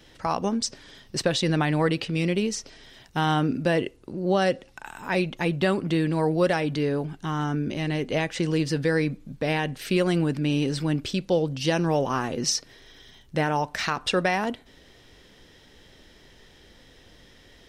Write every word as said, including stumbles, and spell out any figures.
problems, especially in the minority communities. Um, but what I, I don't do, nor would I do, um, and it actually leaves a very bad feeling with me, is when people generalize that all cops are bad.